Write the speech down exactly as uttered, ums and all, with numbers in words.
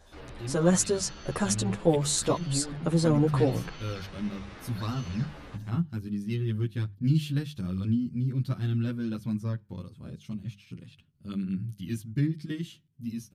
Sylvester's accustomed horse stops of his own accord. Zu wahren. Ja, also die Serie wird ja nie schlechter, also nie, nie unter einem Level, dass man sagt, boah, das war jetzt schon echt schlecht. Ähm, die ist bildlich, die ist